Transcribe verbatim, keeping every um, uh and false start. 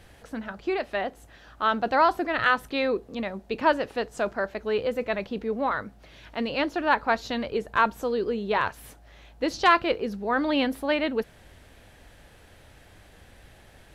and how cute it fits, um, but they're also going to ask you, you know, because it fits so perfectly, is it going to keep you warm? And the answer to that question is absolutely yes. This jacket is warmly insulated with